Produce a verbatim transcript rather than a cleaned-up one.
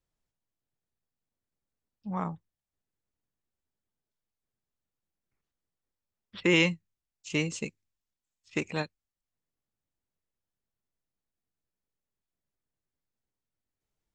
Wow. Sí, sí, sí, sí, claro.